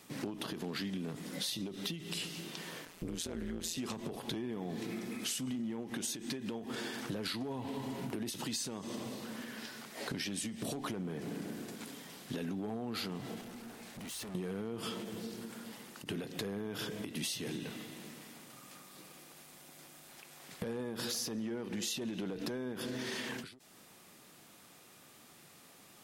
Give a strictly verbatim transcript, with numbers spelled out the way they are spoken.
autre évangile synoptique, nous a lui aussi rapporté en soulignant que c'était dans la joie de l'Esprit Saint que Jésus proclamait la louange du Seigneur de la terre et du ciel. Père, Seigneur du ciel et de la terre, je